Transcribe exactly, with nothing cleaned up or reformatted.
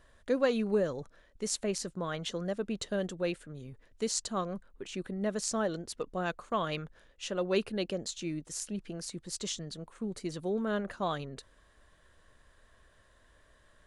Go where you will, this face of mine shall never be turned away from you. This tongue, which you can never silence but by a crime, shall awaken against you the sleeping superstitions and cruelties of all mankind.